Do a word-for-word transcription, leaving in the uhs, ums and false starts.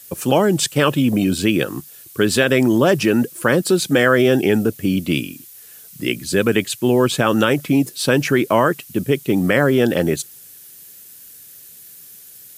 The Florence County Museum, presenting legend Francis Marion in the P D. The exhibit explores how nineteenth century art depicting Marion and his